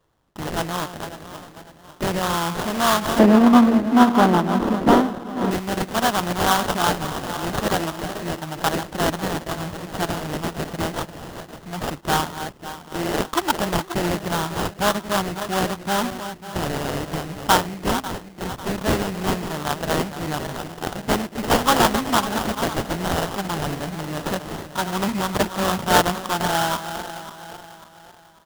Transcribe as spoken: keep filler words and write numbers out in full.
pero no, pero hacemos, tenemos una misma con la música, y me recuerda cuando tenía ocho años, y eso era lo que hacía, como para distraerme de forma escuchar problemas de tres música, eh, ¿cómo que me teletransporto a mi cuerpo de, de infancia? Estoy reviviendo la raíz y la música, y tengo la misma música que tenía como en el dos mil ocho, algunos nombres todos raros como